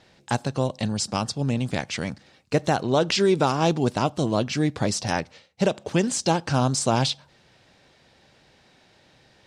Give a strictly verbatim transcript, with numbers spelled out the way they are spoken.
ethical, and responsible manufacturing. Get that luxury vibe without the luxury price tag. Hit up quince.com slash